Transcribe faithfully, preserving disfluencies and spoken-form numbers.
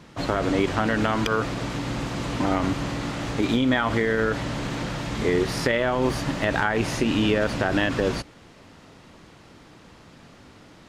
Also have an eight hundred number. Um, the email here is sales at I C E S dot net. That's